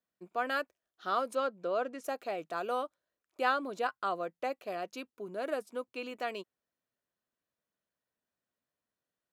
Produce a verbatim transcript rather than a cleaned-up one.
ल्हानपणांत हांव जो दर दिसा खेळटालों त्या म्हज्या आवडट्या खेळाची पुनर्रचणूक केली तांणी.